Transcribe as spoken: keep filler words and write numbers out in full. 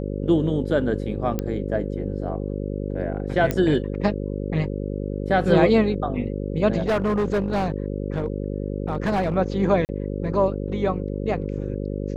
路怒症的情况可以再减少。对啊，下次，看，哎，下次、啊、因为 你, 你要提到路怒症，那可啊，看看有没有机会能够利用量子